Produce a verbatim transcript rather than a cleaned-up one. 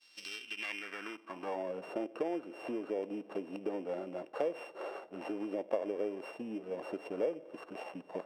de, de Marne-la-Vallée pendant euh, cinq ans. Je suis aujourd'hui président d'un, d'un presse. Je vous en parlerai aussi en sociologue, puisque je suis professeur.